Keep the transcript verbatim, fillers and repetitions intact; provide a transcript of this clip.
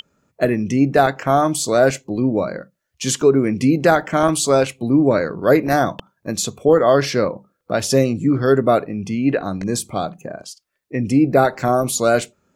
at Indeed.com slash Blue Wire. Just go to Indeed.com slash Blue Wire right now and support our show by saying you heard about Indeed on this podcast. Indeed.com slash